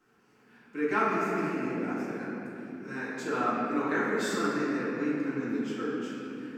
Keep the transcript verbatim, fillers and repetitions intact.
But it got me thinking about that, that, um, you know, every Sunday that we come into church,